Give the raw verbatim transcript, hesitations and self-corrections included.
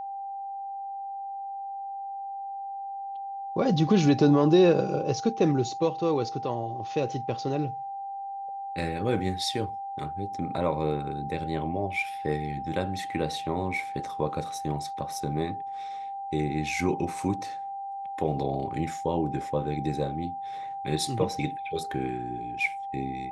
Ouais, du coup, je voulais te demander, euh, est-ce que t'aimes le sport, toi, ou est-ce que t'en fais à titre personnel? Euh, ouais, bien sûr. En fait, alors euh, dernièrement, je fais de la musculation, je fais trois, quatre séances par semaine et je joue au foot pendant une fois ou deux fois avec des amis. Mais le sport, Mhm. c'est quelque chose que je fais